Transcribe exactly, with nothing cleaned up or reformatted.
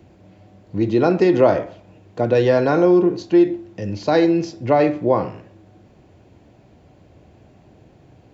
Vigilante Drive, Kadayanallur Street and Science Drive one